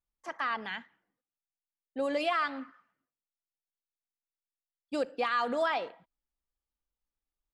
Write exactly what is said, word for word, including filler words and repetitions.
ราชการนะรู้หรือยังหยุดยาวด้วย